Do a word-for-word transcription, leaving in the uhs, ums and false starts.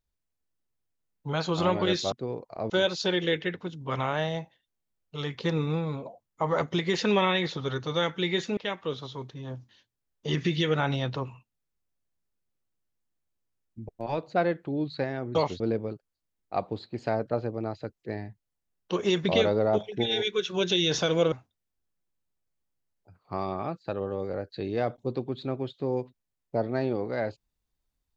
मैं सोच रहा हूँ कोई हमारे पास तो अब सॉफ्टवेयर से रिलेटेड कुछ बनाए, लेकिन अब एप्लीकेशन बनाने की सोच रहे थे, तो एप्लीकेशन क्या प्रोसेस होती है एपी की बनानी है तो? बहुत सारे टूल्स हैं अभी तो अवेलेबल। आप उसकी सहायता से बना सकते हैं। तो एपीके और अगर टूल के आपको, लिए भी कुछ वो चाहिए, सर्वर? हाँ, सर्वर वगैरह चाहिए आपको तो कुछ ना कुछ तो करना ही होगा।